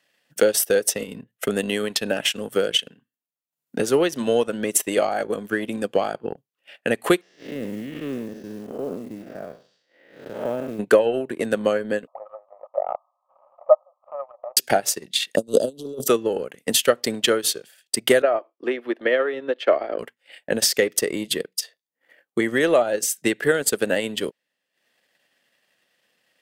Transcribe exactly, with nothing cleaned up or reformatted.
Verse thirteen, from the New International Version. There's always more than meets the eye when reading the Bible, and a quick gold in the moment passage, and the angel of the Lord instructing Joseph to get up, leave with Mary and the child, and escape to Egypt. We realize the appearance of an angel